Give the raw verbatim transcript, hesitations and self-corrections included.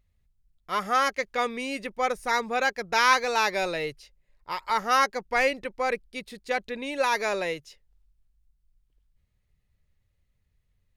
अहाँक कमीज पर सांभरक दाग लागल अछि आ अहाँक पैंट पर किछु चटनी लागल अछि।